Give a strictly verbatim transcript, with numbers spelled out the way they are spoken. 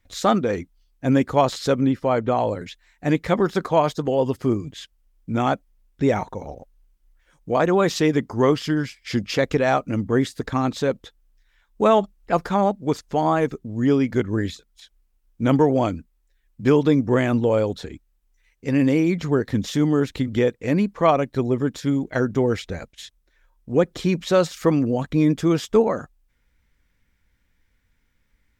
Sunday, and they cost seventy-five dollars. And it covers the cost of all the foods, not the alcohol. Why do I say that grocers should check it out and embrace the concept? Well, I've come up with five really good reasons. Number one, building brand loyalty. In an age where consumers can get any product delivered to our doorsteps, what keeps us from walking into a store?